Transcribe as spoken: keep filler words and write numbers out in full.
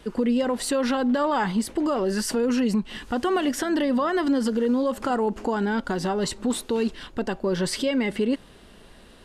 Курьеру все же отдала, испугалась за свою жизнь. Потом Александра Ивановна заглянула в коробку, она оказалась пустой. По такой же схеме аферист